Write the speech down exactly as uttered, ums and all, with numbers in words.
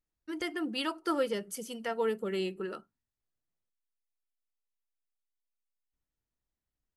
আমি তো একদম বিরক্ত হয়ে যাচ্ছি চিন্তা করে করে এগুলো।